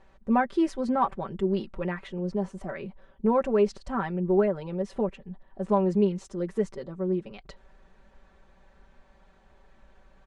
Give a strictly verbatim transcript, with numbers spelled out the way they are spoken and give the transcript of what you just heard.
The Marquise was not one to weep when action was necessary, nor to waste time in bewailing a misfortune, as long as means still existed of relieving it.